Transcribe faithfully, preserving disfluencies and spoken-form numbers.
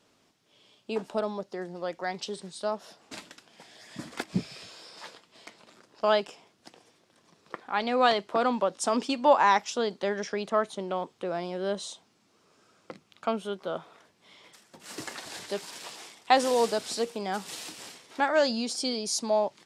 You can put them with their, like, wrenches and stuff. Like, I know why they put them, but some people actually, they're just retards and don't do any of this. Comes with the dip, has a little dipstick, you know. I'm not really used to these small